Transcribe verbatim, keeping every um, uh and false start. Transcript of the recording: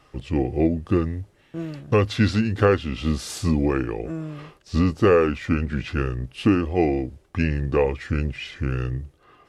就欧根。嗯，那其实一开始是四位哦，嗯，只是在选举前最后并到选举前